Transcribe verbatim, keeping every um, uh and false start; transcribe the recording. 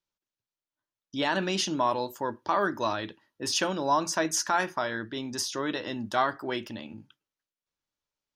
The animation model for Powerglide is shown alongside Skyfire being destroyed in Dark Awakening.